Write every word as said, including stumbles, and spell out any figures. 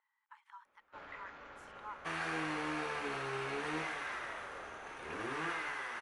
I thought that my heart would stop.